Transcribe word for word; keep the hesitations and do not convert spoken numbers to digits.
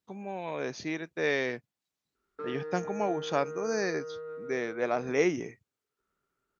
como decirte, ellos están como abusando de, de, de las leyes.